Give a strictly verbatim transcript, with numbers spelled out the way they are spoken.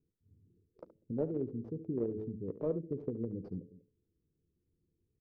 Never is in situations where artificial limits are made.